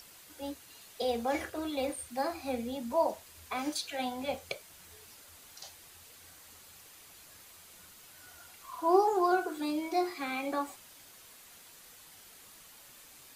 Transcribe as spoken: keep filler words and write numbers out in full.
be able to lift the heavy bow and string it. Who would win the hand of